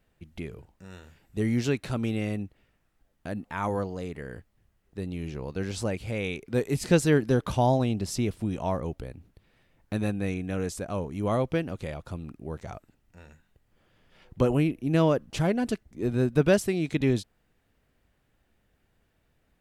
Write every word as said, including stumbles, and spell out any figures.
do. Mm. They're usually coming in an hour later than usual. They're just like, hey, it's because they're they're calling to see if we are open, and then they notice that, oh, you are open. Okay, I'll come work out. Mm. But when you, you know what, try not to. The the best thing you could do is